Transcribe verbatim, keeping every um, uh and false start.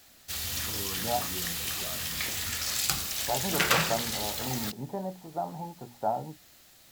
Ja. Ich weiß nicht, ob das dann äh, irgendwie mit dem Internet zusammenhängt, dass da